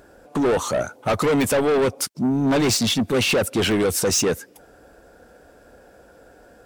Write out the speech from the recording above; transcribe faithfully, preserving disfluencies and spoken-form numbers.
плохо. А кроме того, вот на лестничной площадке живет сосед.